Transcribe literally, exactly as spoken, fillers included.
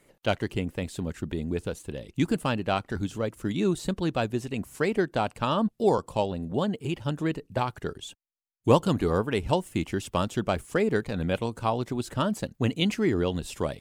Doctor King, thanks so much for being with us today. You can find a doctor who's right for you simply by visiting Froedtert dot com or calling one eight hundred doctors. Welcome to our Everyday Health feature sponsored by Froedtert and the Medical College of Wisconsin. When injury or illness strike,